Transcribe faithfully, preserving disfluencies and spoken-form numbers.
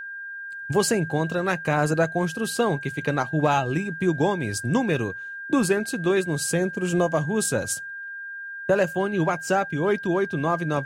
você encontra na Casa da Construção, que fica na rua Alípio Gomes, número duzentos e dois, no centro de Nova Russas. Telefone WhatsApp oito oito nove nove